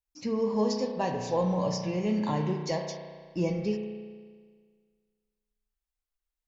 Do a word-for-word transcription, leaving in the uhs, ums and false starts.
two hosted by the former Australian Idol judge Ian Dick.